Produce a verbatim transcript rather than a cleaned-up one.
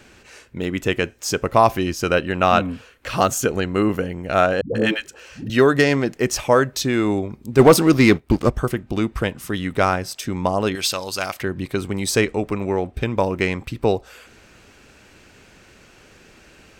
maybe take a sip of coffee so that you're not mm. constantly moving. Uh, and it's, your game, it, it's hard to, there wasn't really a, a perfect blueprint for you guys to model yourselves after, because when you say open world pinball game, people